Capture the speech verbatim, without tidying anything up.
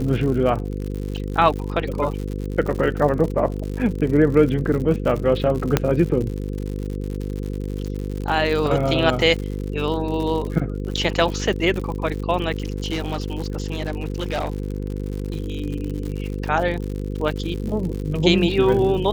no Júlio lá. Ah, o Cocoricó. O Cocoricó eu gostava. Você me lembrou de um que eu não gostava, eu achava que eu gostava de tudo. Ah, eu ah. tenho até... Eu... eu tinha até um C D do Cocoricó, né? Que ele tinha umas músicas assim, era muito legal. E... cara, tô aqui... Não, não fiquei meio...